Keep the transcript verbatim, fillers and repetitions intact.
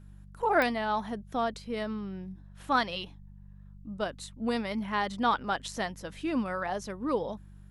Coronel had thought him funny, but women had not much sense of humor as a rule.